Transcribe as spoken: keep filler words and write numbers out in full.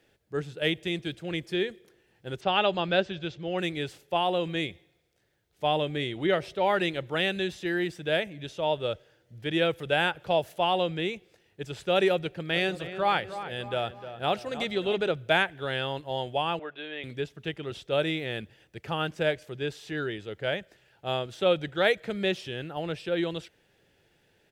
verses eighteen through twenty-two. And the title of my message this morning is Follow Me. Follow Me. We are starting a brand new series today. You just saw the video for that called Follow Me. It's a study of the commands of Christ. And, uh, and I just want to give you a little bit of background on why we're doing this particular study and the context for this series, okay? Um, so the Great Commission, I want to show you on the screen.